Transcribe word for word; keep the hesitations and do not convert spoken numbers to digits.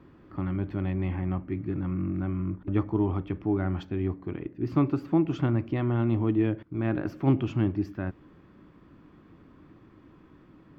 hanem ötvenegy néhány napig nem, nem gyakorolhatja polgármesteri jogköreit. Viszont ezt fontos lenne kiemelni, hogy mert ez fontos nagyon tisztelt.